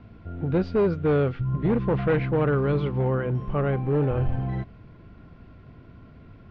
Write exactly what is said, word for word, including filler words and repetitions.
This is the beautiful freshwater reservoir in Paraibuna.